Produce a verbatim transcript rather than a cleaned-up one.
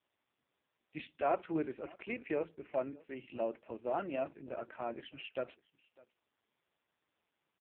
Die Statue des Asklepios befand sich laut Pausanias in der arkadischen Stadt.